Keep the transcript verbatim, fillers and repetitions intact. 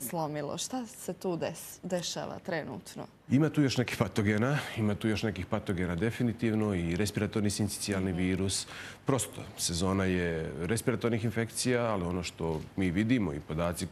slomilo? Šta se tu dešava trenutno? Ima tu još nekih patogena, ima tu još nekih patogena definitivno i respiratorni sincicijalni virus. Prosto, sezona je respiratornih infekcija, ali ono što mi vidimo i podaci